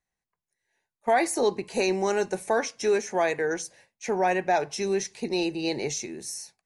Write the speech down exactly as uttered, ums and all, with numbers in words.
Kreisel became one of the first Jewish writers to write about Jewish Canadian issues.